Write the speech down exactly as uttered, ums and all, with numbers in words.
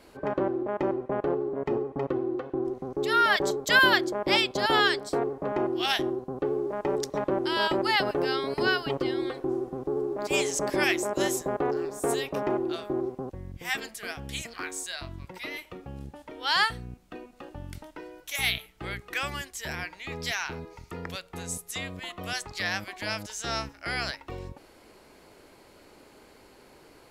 George! George! Hey, George! What? Uh, where we going? What we doing? Jesus Christ, listen. I'm sick of having to repeat myself, okay? What? Okay, we're going to our new job, but the stupid bus driver dropped us off early.